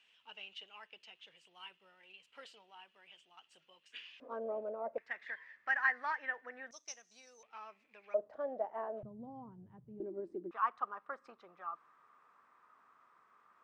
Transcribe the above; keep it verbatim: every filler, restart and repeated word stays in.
of ancient architecture. His library, his personal library, has lots of books on Roman architecture. But I love, you know, when you look at a view of the rotunda and the lawn at the University of Virginia, I told my first teaching job